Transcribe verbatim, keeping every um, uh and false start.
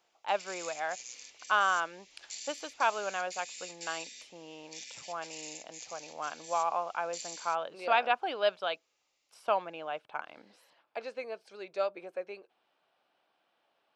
everywhere. Um, this was probably when I was actually nineteen, twenty, and twenty-one while I was in college. Yeah. So I've definitely lived, like, so many lifetimes. I just think that's really dope because I think